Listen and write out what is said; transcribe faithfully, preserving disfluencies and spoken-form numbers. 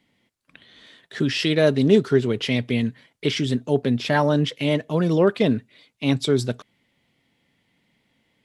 Kushida, the new Cruiserweight champion, issues an open challenge, and Oni Lorcan answers the